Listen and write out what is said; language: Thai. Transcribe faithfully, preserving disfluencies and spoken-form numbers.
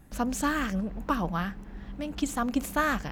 ซ้ำซากเปล่าวะแม่งคิดซ้ำคิดซากอะ